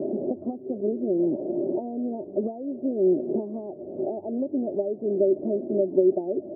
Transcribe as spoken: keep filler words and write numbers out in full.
the cost of living and raising perhaps, uh, and looking at raising the pensioner rebates